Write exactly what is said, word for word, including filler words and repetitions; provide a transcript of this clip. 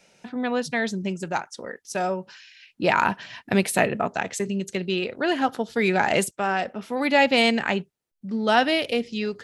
from your listeners and things of that sort. So yeah, I'm excited about that because I think it's going to be really helpful for you guys. But before we dive in, I love it if you